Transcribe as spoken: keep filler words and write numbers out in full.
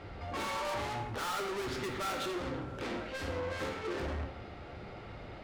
Dal whisky facile